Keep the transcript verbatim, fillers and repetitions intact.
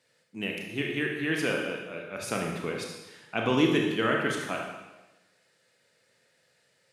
Nick, here, here here's a, a, a stunning twist. I believe the director's cut